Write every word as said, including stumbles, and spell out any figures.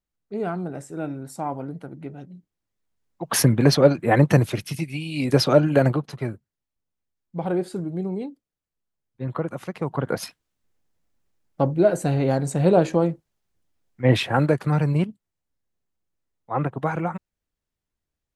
ايه يا عم الاسئله الصعبه اللي انت بتجيبها دي؟ اقسم بالله سؤال، يعني انت نفرتيتي دي ده سؤال اللي انا جاوبته كده. بحر بيفصل بين مين ومين؟ بين قاره افريقيا وقاره اسيا. طب لا سهل، يعني سهلها شويه. ماشي، عندك نهر النيل وعندك البحر الاحمر